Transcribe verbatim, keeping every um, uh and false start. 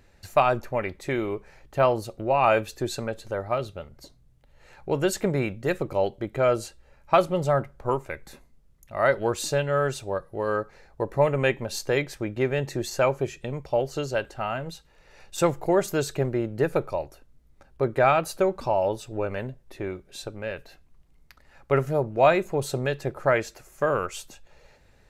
five twenty-two tells wives to submit to their husbands. Well, this can be difficult because husbands aren't perfect. All right, we're sinners. We're, we're, we're prone to make mistakes. We give in to selfish impulses at times. So, of course, this can be difficult. But God still calls women to submit. But if a wife will submit to Christ first,